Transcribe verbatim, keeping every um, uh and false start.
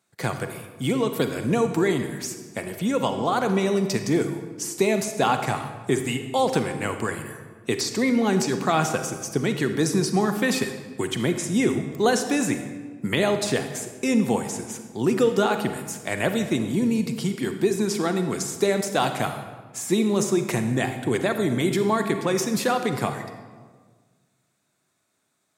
Company. You look for the no-brainers. And if you have a lot of mailing to do, Stamps dot com is the ultimate no-brainer. It streamlines your processes to make your business more efficient, which makes you less busy. Mail checks, invoices, legal documents, and everything you need to keep your business running with Stamps dot com. Seamlessly connect with every major marketplace and shopping cart.